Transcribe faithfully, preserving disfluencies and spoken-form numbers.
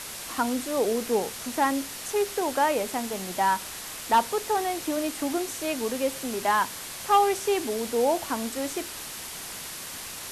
광주 오 도, 부산 칠 도가 예상됩니다. 낮부터는 기온이 조금씩 오르겠습니다. 서울 십오 도, 광주 십 도,